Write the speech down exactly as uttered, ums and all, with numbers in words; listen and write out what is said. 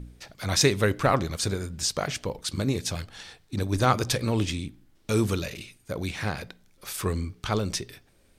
And I say it very proudly, and I've said it at the dispatch box many a time, you know, without the technology overlay that we had from Palantir,